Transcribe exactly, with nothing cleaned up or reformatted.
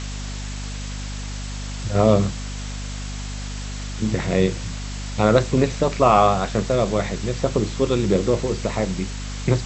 اه دي حقيقة. انا بس نفسي اطلع عشان سبب واحد، نفسي اخد الصورة اللي بياخدوها فوق السحاب دي.